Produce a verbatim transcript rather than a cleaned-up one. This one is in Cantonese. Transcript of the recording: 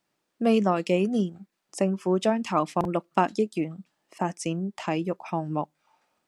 未來幾年，政府將投放六百億元發展體育項目